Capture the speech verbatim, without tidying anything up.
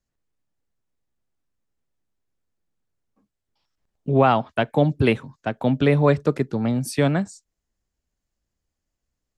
Wow, está complejo, está complejo esto que tú mencionas.